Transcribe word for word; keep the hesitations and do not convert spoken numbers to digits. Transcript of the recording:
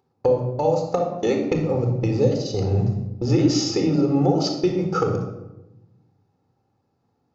Of all subjects of dissection, this is the most difficult.